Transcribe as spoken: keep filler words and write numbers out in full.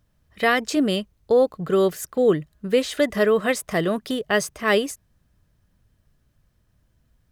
राज्य में okay Grove school विश्व धरोहर स्थलों की अस्थायी